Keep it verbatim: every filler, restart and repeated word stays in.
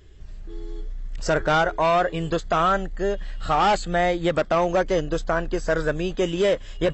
सरकार। और हिंदुस्तान के खास मैं ये बताऊंगा कि हिंदुस्तान की सरजमी के लिए ये